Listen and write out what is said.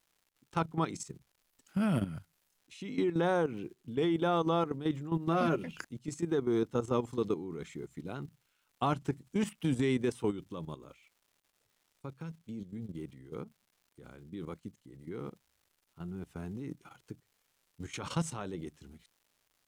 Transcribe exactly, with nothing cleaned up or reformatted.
takma isim. Ha. Şiirler, Leylalar, Mecnunlar, ikisi de böyle tasavvufla da uğraşıyor filan. Artık üst düzeyde soyutlamalar. Fakat bir gün geliyor, yani bir vakit geliyor, hanımefendi artık müşahhas hale getirmek.